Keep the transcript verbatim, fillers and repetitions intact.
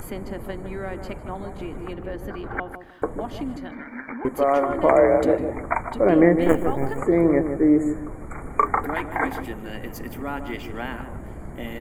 Centre for Neurotechnology at the University of Washington. What's it trying to do? What I'm interested in seeing is these. Great question. Uh, it's it's Rajesh Rao.